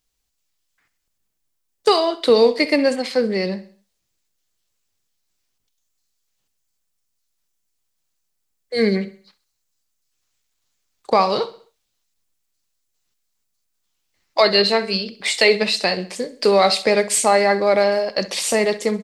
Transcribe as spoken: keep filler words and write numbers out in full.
Estou, estou. O que é que andas a fazer? Hum, qual? Olha, já vi, gostei bastante. Estou à espera que saia agora a terceira temporada.